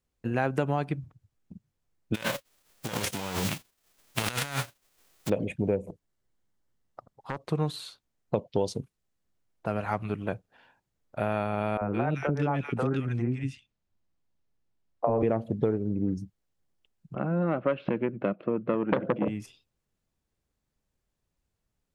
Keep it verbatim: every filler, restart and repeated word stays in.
اللاعب ده مهاجم؟ لا. لا مش مهاجم. مدافع؟ لا مش مدافع. خط نص؟ خط وسط. طب الحمد لله. آه اللاعب اللاعب ده ده بيلعب بيلعب في في الدوري الدوري الإنجليزي؟ الانجليزي. اه بيلعب في الدوري الانجليزي. آه فشتك أنت بتوع الدوري الإنجليزي.